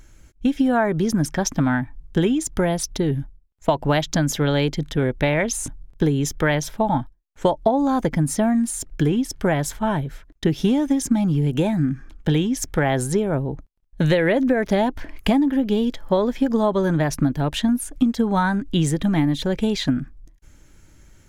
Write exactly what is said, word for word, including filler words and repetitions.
If you are a business customer, please press two. For questions related to repairs, please press four. For all other concerns, please press five. To hear this menu again, please press zero. The RedBird app can aggregate all of your global investment options into one easy-to-manage location.